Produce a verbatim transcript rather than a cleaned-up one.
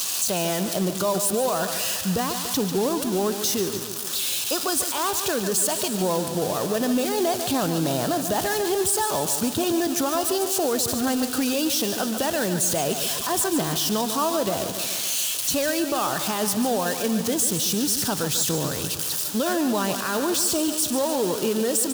Pakistan and the Gulf War back to World War Two. It was after the Second World War when a Marinette County man, a veteran himself, became the driving force behind the creation of Veterans Day as a national holiday. Terry Barr has more in this issue's cover story. Learn why our state's role in this